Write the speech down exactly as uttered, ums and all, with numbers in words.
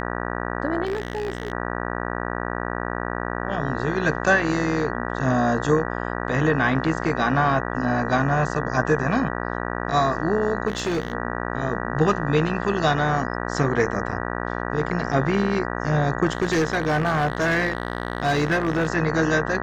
तुम्हें नहीं लगता ऐसा? हाँ, मुझे भी लगता है ये आ, जो पहले नाइन्टीज के गाना आ- गाना सब आते थे ना, आ, वो कुछ आ, बहुत मीनिंगफुल गाना सब रहता था। लेकिन अभी कुछ कुछ ऐसा गाना आता है, इधर उधर से निकल जाता है,